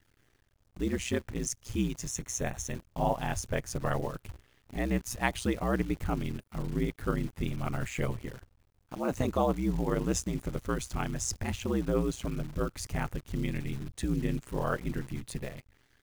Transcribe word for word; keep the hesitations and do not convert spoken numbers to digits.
Leadership is key to success in all aspects of our work, and it's actually already becoming a recurring theme on our show here. I want to thank all of you who are listening for the first time, especially those from the Berks Catholic community who tuned in for our interview today.